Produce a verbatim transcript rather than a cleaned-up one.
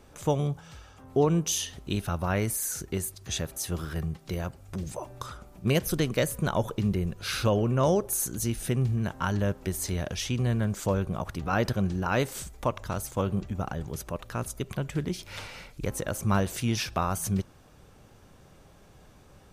Und Eva Weiß ist Geschäftsführerin der Buwog. Mehr zu den Gästen auch in den Shownotes. Sie finden alle bisher erschienenen Folgen, auch die weiteren Live-Podcast-Folgen überall, wo es Podcasts gibt natürlich. Jetzt erstmal viel Spaß mit